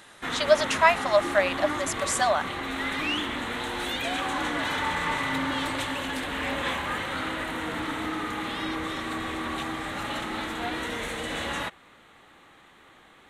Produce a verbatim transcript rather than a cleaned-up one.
She was a trifle afraid of Miss Priscilla.